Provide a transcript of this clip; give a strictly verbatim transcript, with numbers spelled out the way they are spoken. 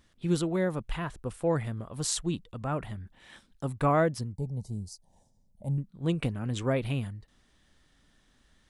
He was aware of a path before him, of a suite about him, of guards and dignities, and Lincoln on his right hand.